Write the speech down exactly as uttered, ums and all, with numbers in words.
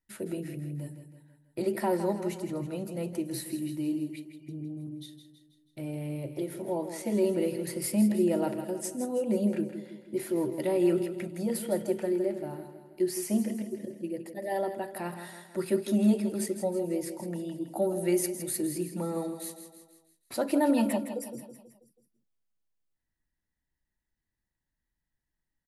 foi bem-vinda. Ele casou posteriormente, né, e teve os filhos dele, os meninos. É, ele falou, ó, você lembra que você sempre ia lá pra casa? Eu disse, não, eu lembro. Ele falou, era eu que pedi a sua tia pra lhe levar. Eu sempre pedi pra tia, traga ela pra cá, porque eu queria que você convivesse comigo, convivesse com seus irmãos. Só que na minha cabeça,